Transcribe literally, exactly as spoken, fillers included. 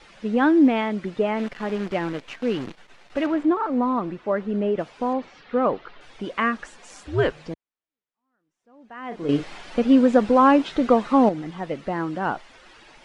The young man began cutting down a tree, but it was not long before he made a false stroke. The axe slipped and so badly that he was obliged to go home and have it bound up.